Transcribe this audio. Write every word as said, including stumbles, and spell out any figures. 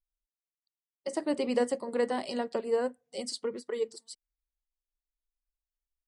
Esta creatividad se concreta en la actualidad en sus propios proyectos musicales.